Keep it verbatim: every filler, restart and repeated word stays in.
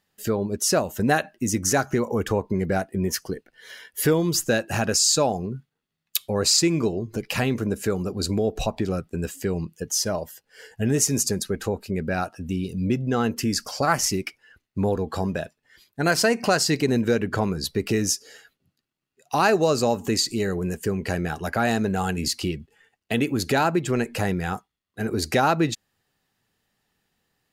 film itself. And that is exactly what we're talking about in this clip. Films that had a song or a single that came from the film that was more popular than the film itself. And in this instance, we're talking about the mid nineties classic Mortal Kombat. And I say classic in inverted commas because I was of this era when the film came out. Like, I am a nineties kid, and it was garbage when it came out, and it was garbage